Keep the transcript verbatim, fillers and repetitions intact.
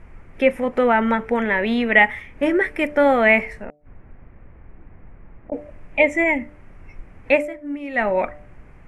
qué foto va más con la vibra, es más que todo eso. Ese, esa es mi labor.